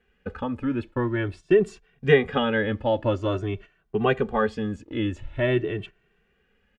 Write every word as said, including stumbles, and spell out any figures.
have come through this program since Dan Connor and Paul Posluszny, but Micah Parsons is head and